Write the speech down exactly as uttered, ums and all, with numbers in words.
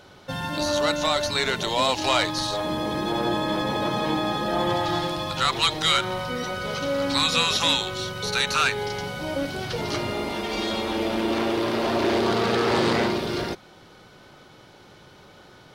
This is Red Fox leader to all flights. The drop looked good. Close those holes. Stay tight.